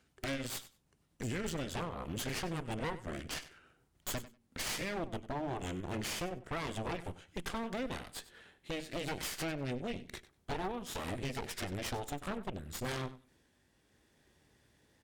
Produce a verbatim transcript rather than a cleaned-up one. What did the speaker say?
is using his arms. He should have the leverage to shield the ball and, and shield players away from. He can't do that. He's, he's extremely weak, but also he's extremely short of confidence. Now,